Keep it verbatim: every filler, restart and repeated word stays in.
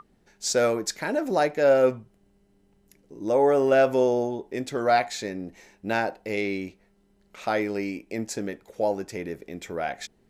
So it's kind of like a lower level interaction, not a highly intimate qualitative interaction.